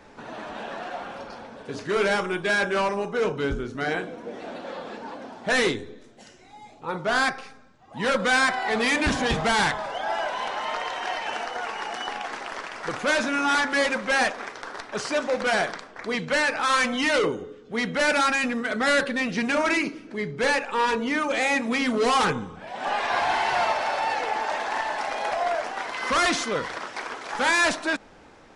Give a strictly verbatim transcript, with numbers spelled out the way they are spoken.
It's good having a dad in the automobile business, man. Hey, I'm back, you're back, and the industry's back. The president and I made a bet, a simple bet. We bet on you. We bet on American ingenuity. We bet on you, and we won. Chrysler, fastest.